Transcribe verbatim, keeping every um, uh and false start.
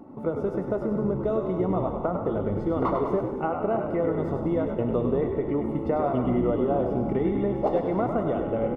francesa está haciendo un mercado que llama bastante la atención. Al parecer, atrás quedaron esos días en donde este club fichaba individualidades increíbles, ya que más allá de haber